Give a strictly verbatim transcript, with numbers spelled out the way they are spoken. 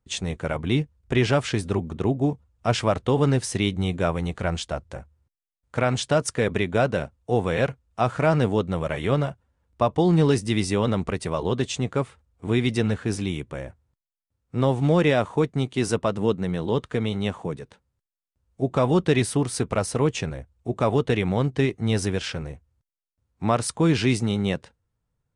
Личные корабли, прижавшись друг к другу, ошвартованы в средней гавани Кронштадта. Кронштадтская бригада ОВР охраны водного района пополнилась дивизионом противолодочников, выведенных из Лиепая. Но в море охотники за подводными лодками не ходят. У кого-то ресурсы просрочены, у кого-то ремонты не завершены. Морской жизни нет.